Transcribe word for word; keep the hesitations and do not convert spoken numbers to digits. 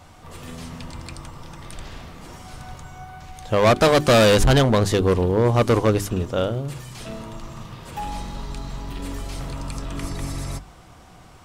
자, 왔다갔다의 사냥 방식으로 하도록 하겠습니다.